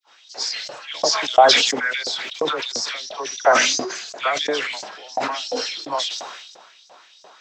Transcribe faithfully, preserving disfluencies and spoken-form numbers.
faculdade que leva toda a atenção, todo o caminho, da mesma forma, nosso